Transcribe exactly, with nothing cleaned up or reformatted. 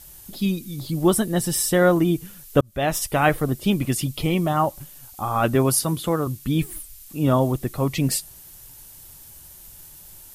he he wasn't necessarily the best guy for the team because he came out. Uh, there was some sort of beef, you know, with the coaching staff.